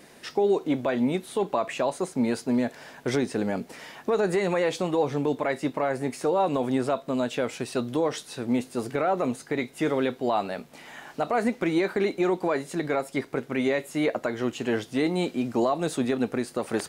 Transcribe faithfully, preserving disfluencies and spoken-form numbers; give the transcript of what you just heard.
школу и больницу, пообщался с местными жителями. В этот день в Маячном должен был пройти праздник села, но внезапно начавшийся дождь вместе с градом скорректировали планы. На праздник приехали и руководители городских предприятий, а также учреждений, и главный судебный пристав республики.